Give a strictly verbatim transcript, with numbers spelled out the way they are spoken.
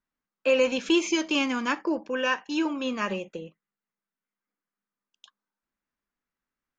El edificio tiene una cúpula y un minarete.